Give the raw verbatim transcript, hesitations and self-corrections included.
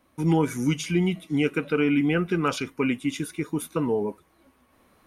вновь вычленить некоторые элементы наших политических установок.